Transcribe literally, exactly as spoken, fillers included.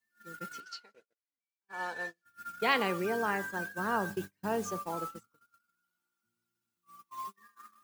yoga teacher. Um, yeah, and I realized like, wow, because of all the physical